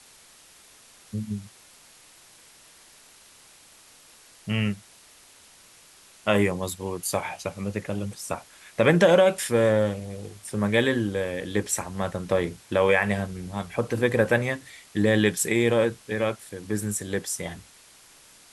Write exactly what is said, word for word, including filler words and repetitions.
مم. مم. ايوه مظبوط، صح صح، ما تتكلم في الصح. طب انت ايه رايك في في مجال ال- اللبس عامه؟ طيب لو يعني هن... هنحط فكره تانية اللي هي اللبس، ايه رايك ايه رايك في بيزنس اللبس يعني؟